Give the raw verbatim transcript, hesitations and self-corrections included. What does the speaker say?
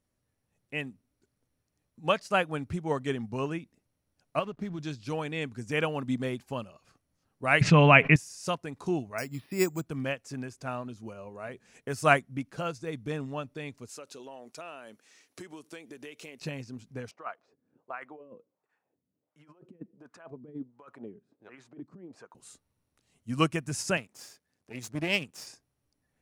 And much like when people are getting bullied, other people just join in because they don't want to be made fun of, right? So, like, it's something cool, right? You see it with the Mets in this town as well, right? It's like because they've been one thing for such a long time, people think that they can't change them, their stripes. Like, well, you look at the Tampa Bay Buccaneers. They used to be the Creamsicles. You look at the Saints. They used to be the Aints.